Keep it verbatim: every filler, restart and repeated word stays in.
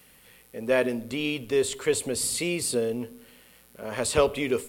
and that indeed this Christmas season uh, has helped you to